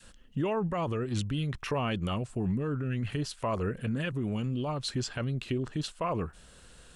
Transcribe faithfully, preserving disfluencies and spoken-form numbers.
Your brother is being tried now for murdering his father, and everyone loves his having killed his father.